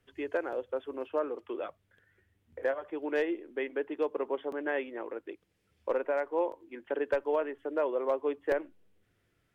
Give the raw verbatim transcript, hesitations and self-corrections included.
guztietan adostasun osoa lortu da. Erabakigunei behin betiko proposamena egin aurretik. Horretarako, giltzarritako bat izan da udal bakoitzean